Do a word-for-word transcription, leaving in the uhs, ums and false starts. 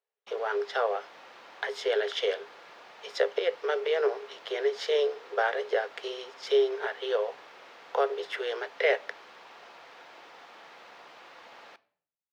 i wang cawa acel acel. I capit ma bino i kin cing baraja ki cing aryo kom bicwe matek.